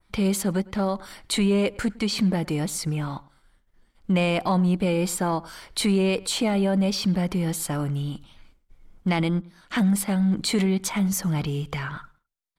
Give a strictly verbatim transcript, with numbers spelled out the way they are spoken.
대에서부터 주의 붙드신 바 되었으며 내 어미 배에서 주의 취하여 내신 바 되었사오니 나는 항상 주를 찬송하리이다.